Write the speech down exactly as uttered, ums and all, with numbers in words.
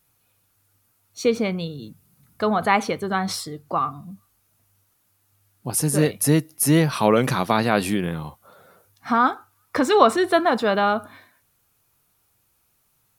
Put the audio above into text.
谢谢你跟我在一起的这段时光。哇，这直接直接直接好人卡发下去了哦。哈，可是我是真的觉得